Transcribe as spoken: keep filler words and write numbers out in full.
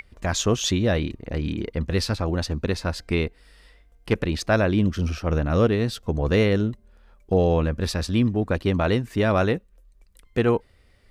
casos sí, hay, hay empresas, algunas empresas que, que preinstala Linux en sus ordenadores, como Dell o la empresa Slimbook aquí en Valencia, ¿vale? Pero